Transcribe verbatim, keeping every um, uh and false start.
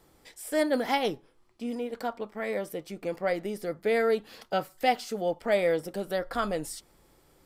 Send them, hey, do you need a couple of prayers that you can pray? These are very effectual prayers because they're coming